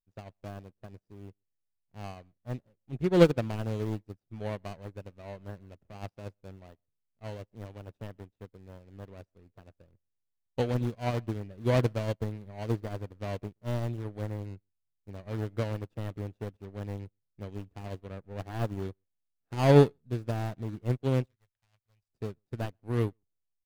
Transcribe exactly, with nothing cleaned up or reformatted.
South Bend and Tennessee. Um, and when people look at the minor leagues, it's more about like the development and the process than like, oh, let's, you know, win a championship in the, in the Midwest League kind of thing. But when you are doing that, you are developing, you know, all these guys are developing, and you're winning, you know, or you're going to championships, you're winning, you know, league titles, whatever, what have you. How does that maybe influence to, to that group